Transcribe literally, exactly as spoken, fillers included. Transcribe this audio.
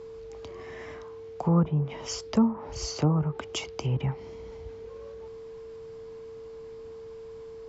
корень сто сорок четыре.